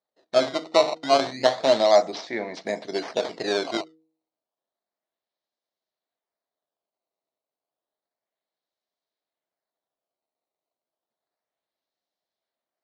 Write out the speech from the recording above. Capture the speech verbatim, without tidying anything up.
Mas os personagens bacanas lá dos filmes dentro desse F treze.